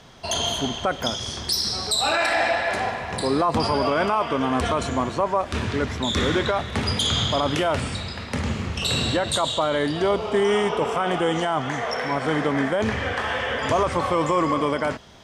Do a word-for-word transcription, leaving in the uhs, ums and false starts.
Φουρτάκας. Το λάθος από το ένα, από τον Αναστάση Μαρσάβα, κλέψιμο από το έντεκα. Παραδιάς για Καπαρελιώτη, το χάνει το εννιά, μαζεύει το μηδέν. Μπάλα στο Θεοδόρου με το δεκατρία.